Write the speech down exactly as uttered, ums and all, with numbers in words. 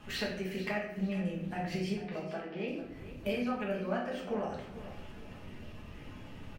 El certificat mínim exigible per llei és el graduat escolar.